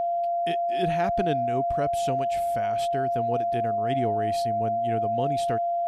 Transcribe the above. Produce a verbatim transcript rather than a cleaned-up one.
it, it happened in no prep so much faster than what it did in radio racing when, you know, the money starts